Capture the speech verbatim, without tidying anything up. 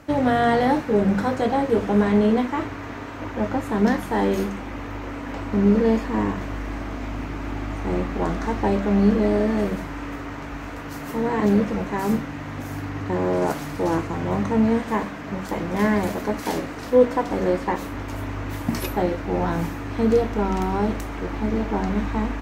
ดูมาแล้วหุ่นเขาจะได้อยู่ประมาณนี้นะคะเราก็สามารถใส่ตรงนี้เลยค่ะใส่ห่วงเข้าไปตรงนี้เลยเพราะว่าอันนี้ถุงเท้าเอ่อหัวของน้องเขาเนี้ยค่ะมันใส่ง่ายแล้วก็ใส่รูดเข้าไปเลยค่ะใส่ห่วงให้เรียบร้อยให้เรียบร้อยนะคะ